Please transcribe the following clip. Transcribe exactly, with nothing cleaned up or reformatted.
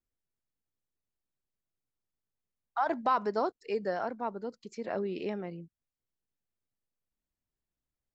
اربع بيضات؟ ايه ده، اربع بيضات كتير قوي، ايه يا مريم؟